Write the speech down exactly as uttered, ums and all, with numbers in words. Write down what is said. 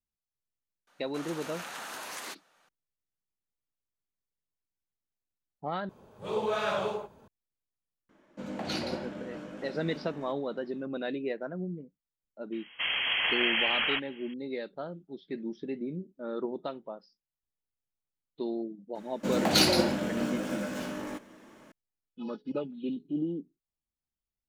क्या बोल रही हो बताओ। हाँ, ऐसा मेरे साथ वहां हुआ था जब मैं मनाली गया था ना घूमने अभी। तो वहां पे मैं घूमने गया था उसके दूसरे दिन अ, रोहतांग पास। तो वहां पर इतनी ठंडी थी, मतलब बिल्कुल